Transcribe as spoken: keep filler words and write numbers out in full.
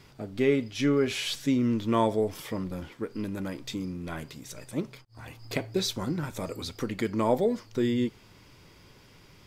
A gay Jewish-themed novel from the written in the nineteen nineties, I think. I kept this one. I thought it was a pretty good novel. The